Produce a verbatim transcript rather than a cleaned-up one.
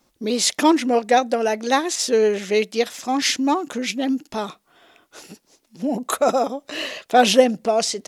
Mais quand je me regarde dans la glace, euh, je vais dire franchement que je n'aime pas mon corps. Enfin, je l'aime pas, c'est